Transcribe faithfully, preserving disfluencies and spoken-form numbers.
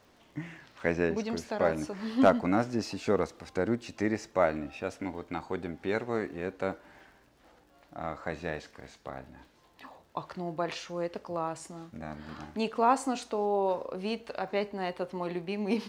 в хозяйскую Будем спальню. Стараться. Так, у нас здесь, еще раз повторю, четыре спальни. Сейчас мы вот находим первую, и это а, хозяйская спальня. Окно большое, это классно. Да, да, да. Не классно, что вид опять на этот мой любимый